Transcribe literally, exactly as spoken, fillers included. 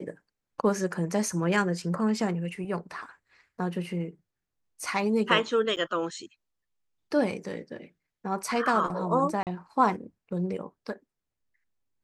的，或是可能在什么样的情况下你会去用它，然后就去猜那个猜出那个东西。对对对，然后猜到的话，我们再换轮流。对，